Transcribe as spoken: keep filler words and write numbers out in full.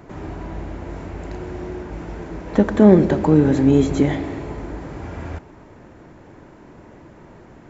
так кто он такой возмездие